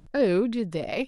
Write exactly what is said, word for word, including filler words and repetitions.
Oh, did they?